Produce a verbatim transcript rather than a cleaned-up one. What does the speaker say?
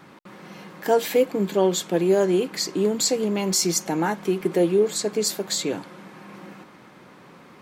Cal fer controls periòdics i un seguiment sistemàtic de llur satisfacció.